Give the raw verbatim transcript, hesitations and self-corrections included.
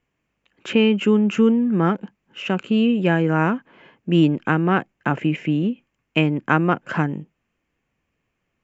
Chay Jung Jun Mark Shaikh Yahya Bin Ahmed Afifi and Ahmad Khan